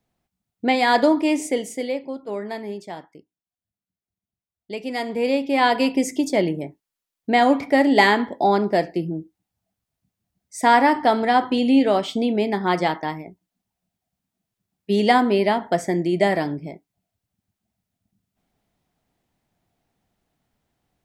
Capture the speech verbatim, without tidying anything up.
मैं यादों के इस सिलसिले को तोड़ना नहीं चाहती, लेकिन अंधेरे के आगे किसकी चली है। मैं उठकर लैंप ऑन करती हूँ। सारा कमरा पीली रोशनी में नहा जाता है। पीला मेरा पसंदीदा रंग है।